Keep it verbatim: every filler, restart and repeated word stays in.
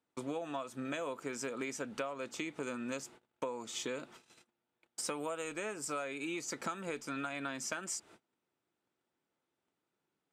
Walmart's milk is at least a dollar cheaper than this bullshit. So what it is, like, it used to come here to the ninety-nine cents.